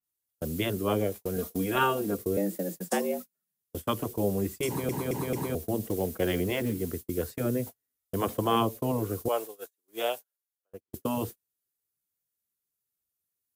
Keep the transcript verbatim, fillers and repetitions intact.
también lo haga con el cuidado y la prudencia necesaria. Nosotros como municipio, junto con Carabineros y investigaciones, hemos tomado todos los resguardos de seguridad para que todos